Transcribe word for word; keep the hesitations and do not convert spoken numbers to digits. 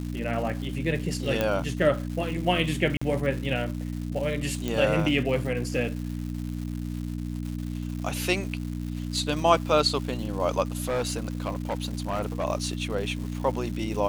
You know, like, if you're gonna kiss, like, yeah. just go, why don't, you, why don't you just go be boyfriend, you know, why don't you just yeah. let him be your boyfriend instead? I think, so in my personal opinion, right, like, the first thing that kind of pops into my head about that situation would probably be, like,